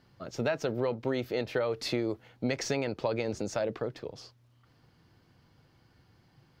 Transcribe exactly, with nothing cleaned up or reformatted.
So that's a real brief intro to mixing and plugins inside of Pro Tools.